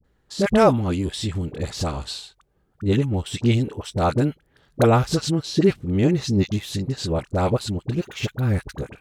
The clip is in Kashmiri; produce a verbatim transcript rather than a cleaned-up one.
سٮ۪ٹھاہ مایوٗسی ہُند احساس ییٚلہِ موسیقی ہٕندۍ اُستادن کلاسس منز صرف میٲنِس نیٚچوۍ سٕندِس ورتاوس متعلق شکایت کٔر۔